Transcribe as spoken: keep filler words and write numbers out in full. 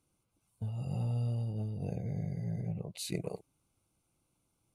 Uh, I don't see no.